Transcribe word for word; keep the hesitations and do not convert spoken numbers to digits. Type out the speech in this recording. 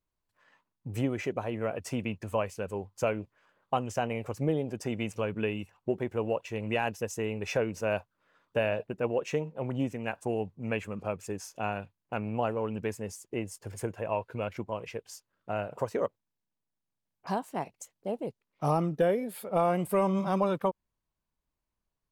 viewership behavior at a T V device level. So understanding across millions of T Vs globally, what people are watching, the ads they're seeing, the shows they're, they're, that they're watching, and we're using that for measurement purposes. Uh, and my role in the business is to facilitate our commercial partnerships uh, across Europe. Perfect. David? I'm Dave. I'm from I'm one of the